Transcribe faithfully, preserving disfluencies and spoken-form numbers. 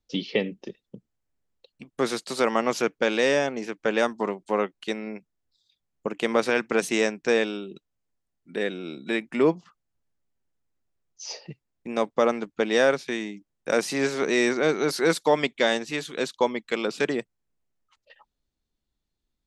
exigente. Y pues estos hermanos se pelean y se pelean por, por quién, por quién va a ser el presidente del, del, del club. Sí. Y no paran de pelearse y así es, es, es, es cómica, en sí es, es cómica la serie.